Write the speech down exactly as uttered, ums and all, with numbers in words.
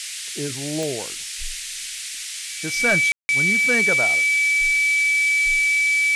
is Lord. Essentially, when you think about it,